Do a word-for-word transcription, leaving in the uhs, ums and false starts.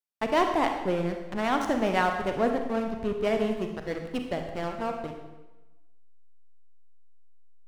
I got that clear, and I also made out that it wasn't going to be dead easy for her to keep that tail healthy.